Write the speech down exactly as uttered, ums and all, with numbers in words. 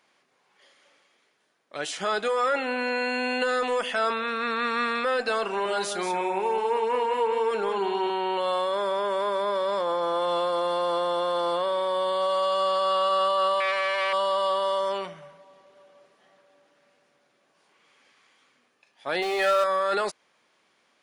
أشهد أن محمدًا رسول الله. حي على